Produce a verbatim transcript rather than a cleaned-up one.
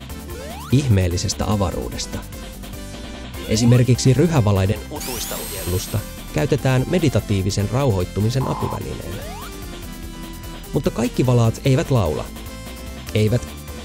ihmeellisestä avaruudesta. Esimerkiksi ryhävalaiden utuista ujellusta käytetään meditatiivisen rauhoittumisen apuvälineenä. Mutta kaikki valaat eivät laula. Eivät